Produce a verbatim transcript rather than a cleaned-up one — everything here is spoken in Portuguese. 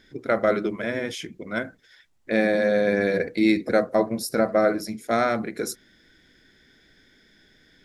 o trabalho doméstico, né? É, e tra- alguns trabalhos em fábricas.